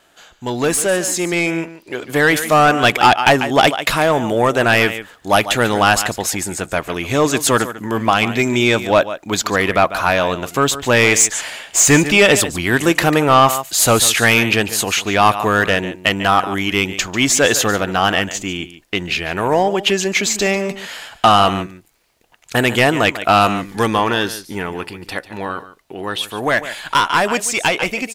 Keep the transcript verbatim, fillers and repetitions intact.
Melissa is seeming very fun. Like, I, I like Kyle more than I've liked her in the last couple seasons of Beverly Hills. It's sort of reminding me of what was great about Kyle in the first place. Cynthia is weirdly coming off so strange and socially awkward and, and not reading. Teresa is sort of a non-entity in general, which is interesting. Um, and again, like, um, Ramona is, you know, looking ter- more worse for wear. I, I would see, I, I think it's